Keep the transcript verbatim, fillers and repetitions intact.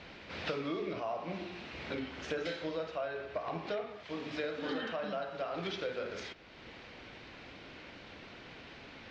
Vermögen haben, ein sehr, sehr großer Teil Beamter und ein sehr großer Teil leitender Angestellter ist.